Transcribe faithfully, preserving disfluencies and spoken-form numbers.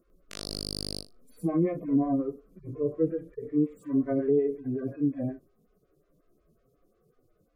Some of them are incorporated techniques from early and Latin time.